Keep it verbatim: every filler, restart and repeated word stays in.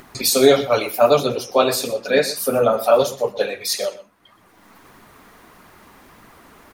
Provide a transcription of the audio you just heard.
episodios realizados, de los cuales solo tres fueron lanzados por televisión.